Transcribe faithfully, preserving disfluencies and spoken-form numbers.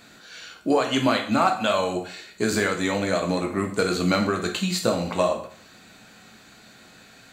What you might not know is they are the only automotive group that is a member of the Keystone Club.